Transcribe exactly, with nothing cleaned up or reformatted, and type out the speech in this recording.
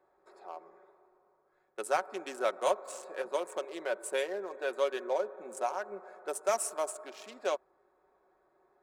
haben. Da sagt ihm dieser Gott, er soll von ihm erzählen und er soll den Leuten sagen, dass das, was geschieht,